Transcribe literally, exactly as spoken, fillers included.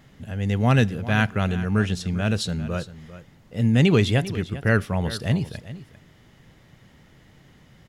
I mean, they wanted a background in emergency medicine, but in many ways, you have to be prepared for almost anything.